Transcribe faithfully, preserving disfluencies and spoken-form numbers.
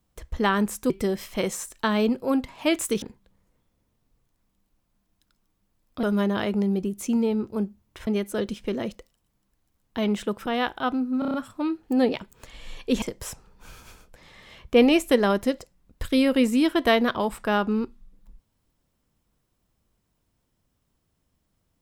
planst du bitte fest ein und hältst dich. Oder meine eigenen Medizin nehmen und von jetzt sollte ich vielleicht einen Schluck Feierabend machen. Naja, ich habe Tipps. Der nächste lautet, priorisiere deine Aufgaben